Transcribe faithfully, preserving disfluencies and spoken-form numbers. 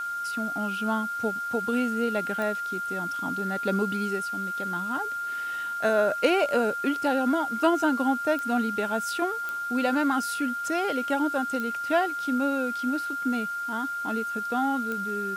en juin pour, pour briser la grève qui était en train de naître, la mobilisation de mes camarades. Euh, et euh, ultérieurement, dans un grand texte dans Libération, où il a même insulté les quarante intellectuels qui me, qui me soutenaient, hein, en les traitant de, de,